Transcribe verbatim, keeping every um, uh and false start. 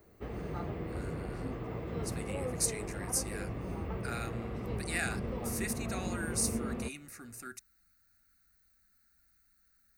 Speaking of exchange rates, yeah. Um, but yeah, fifty dollars for a game from thirteen